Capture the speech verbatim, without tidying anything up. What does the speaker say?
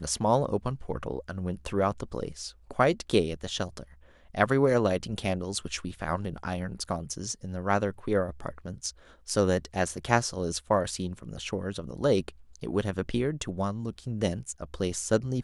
in a small open portal and went throughout the place, quite gay at the shelter, everywhere lighting candles which we found in iron sconces in the rather queer apartments, so that, as the castle is far seen from the shores of the lake, it would have appeared to one looking thence a place suddenly